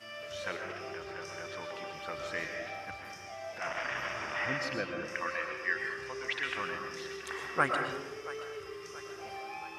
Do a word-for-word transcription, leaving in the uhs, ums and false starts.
celebrate together, so keep themselves safe. That hence level of tornado here, but they're still tornadoes. Right.